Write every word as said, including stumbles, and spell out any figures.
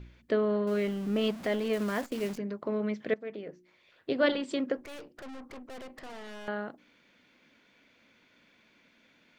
el metal y demás siguen siendo como mis preferidos. Igual y siento que como que para cada